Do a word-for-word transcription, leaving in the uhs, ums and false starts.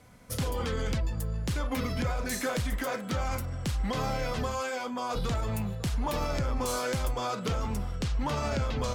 Я буду пьяный как никогда. Моя, моя мадам, моя, моя мадам, моя, моя.